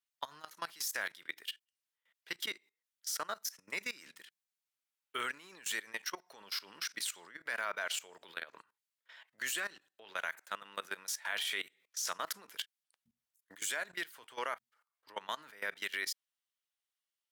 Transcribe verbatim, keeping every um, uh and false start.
anlatmak ister gibidir. Peki sanat ne değildir? Örneğin üzerine çok konuşulmuş bir soruyu beraber sorgulayalım. Güzel olarak tanımladığımız her şey sanat mıdır? Güzel bir fotoğraf, roman veya bir resim